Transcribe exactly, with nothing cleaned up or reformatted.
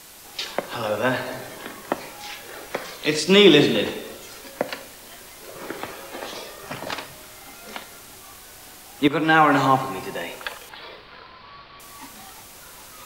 Hello there. It's Neil, isn't it? You've got an hour and a half with me today.